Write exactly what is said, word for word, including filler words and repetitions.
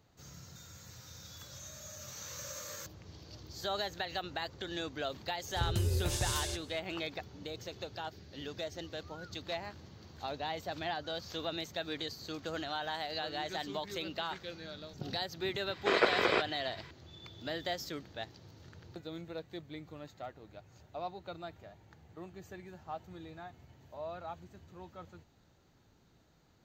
So guys welcome back to new blog. Guys हम shoot पे आ चुके हैं, देख सकते हो काफ़ी लोकेशन पे पहुंच चुके हैं। और गाइस अब मेरा दोस्त सुबह में इसका वीडियो शूट होने वाला है गाइस अनबॉक्सिंग का। गाइस वीडियो पे पूरी तरह से बने रहे, मिलते हैं शूट पे। ज़मीन पे रखते ब्लिंक होना स्टार्ट हो गया। अब आपको करना क्या है, ड्रोन को इस तरीके से हाथ में लेना है और आप इसे थ्रो कर सकते